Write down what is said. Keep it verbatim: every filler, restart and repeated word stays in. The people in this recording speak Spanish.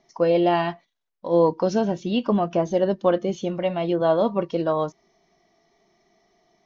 escuela o cosas así, como que hacer deporte siempre me ha ayudado porque los